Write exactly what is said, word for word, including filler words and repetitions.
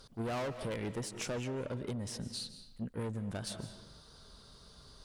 We all carry this treasure of innocence in earthen vessel.